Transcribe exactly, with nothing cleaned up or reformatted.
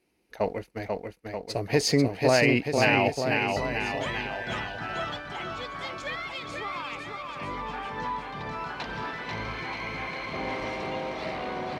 Cult with me, cult with me. So I'm hitting so play, play now, now, now, now, now.